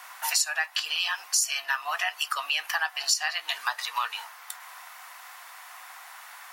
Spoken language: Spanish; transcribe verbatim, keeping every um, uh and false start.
La profesora Killian se enamoran y comienzan a pensar en el matrimonio.